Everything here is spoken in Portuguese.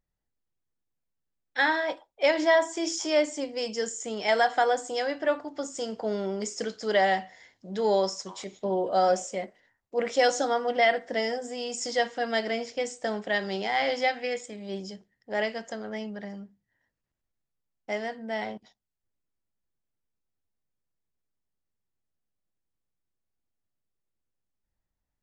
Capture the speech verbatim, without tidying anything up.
Ah, eu já assisti esse vídeo, sim. Ela fala assim: eu me preocupo sim com estrutura do osso, tipo óssea, porque eu sou uma mulher trans e isso já foi uma grande questão pra mim. Ah, eu já vi esse vídeo. Agora que eu tô me lembrando. É verdade.